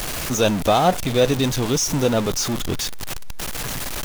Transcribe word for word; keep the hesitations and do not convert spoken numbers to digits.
sein Bart gewährte den Touristen dann aber Zutritt.